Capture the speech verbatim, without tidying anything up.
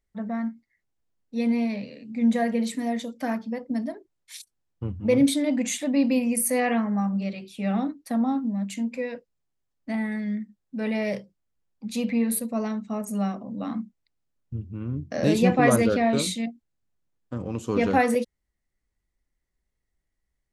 Ben yeni güncel gelişmeleri çok takip etmedim. Hı hı. Benim şimdi güçlü bir bilgisayar almam gerekiyor. Tamam mı? Çünkü e, böyle G P U'su falan fazla olan Hı hı. e, Ne için yapay zeka kullanacaktın? işi, Ha, onu yapay soracaktım. zeka